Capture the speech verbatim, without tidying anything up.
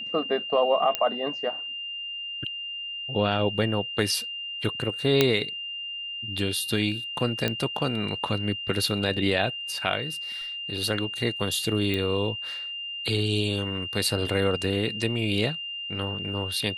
de tu a- apariencia. Wow, bueno, pues yo creo que yo estoy contento con, con mi personalidad, ¿sabes? Eso es algo que he construido em, pues alrededor de, de mi vida. No, no siento